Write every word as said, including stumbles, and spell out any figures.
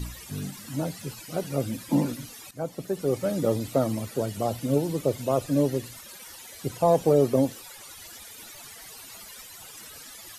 And that's just, that doesn't, that particular thing doesn't sound much like bossa nova, because bossa nova, the guitar players don't